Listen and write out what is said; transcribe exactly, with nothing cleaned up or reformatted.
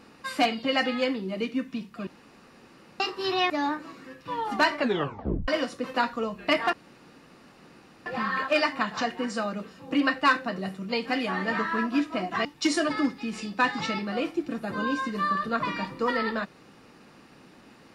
Sempre la beniamina dei più piccoli. Per dire sbarca lo spettacolo Peppa e la caccia al tesoro, prima tappa della tournée italiana dopo Inghilterra. Ci sono tutti i simpatici animaletti protagonisti del fortunato cartone animato